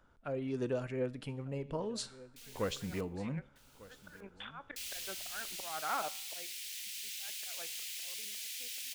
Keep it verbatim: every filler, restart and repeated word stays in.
Are you the daughter of the King of Naples? Questioned the old woman. Topics that just aren't brought up, like the fact that like fertility medication